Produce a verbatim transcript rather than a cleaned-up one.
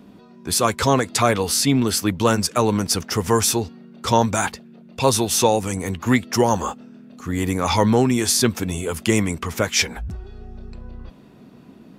This iconic title seamlessly blends elements of traversal, combat, puzzle solving, and Greek drama, creating a harmonious symphony of gaming perfection.